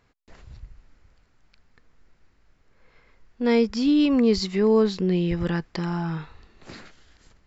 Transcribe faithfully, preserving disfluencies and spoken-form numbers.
найди мне звездные врата